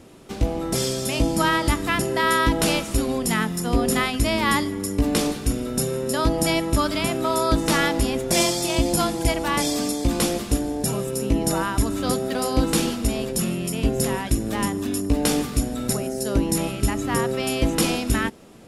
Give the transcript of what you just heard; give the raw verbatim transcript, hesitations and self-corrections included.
Vengo a La Janda, que es una zona ideal, donde podremos a mi especie conservar. Os pido a vosotros si me queréis ayudar, pues soy de las aves que más